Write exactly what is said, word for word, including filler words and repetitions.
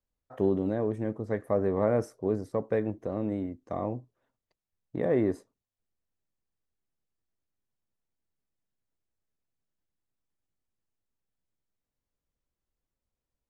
tudo, né? Hoje não consegue fazer várias coisas só perguntando e tal. E é isso.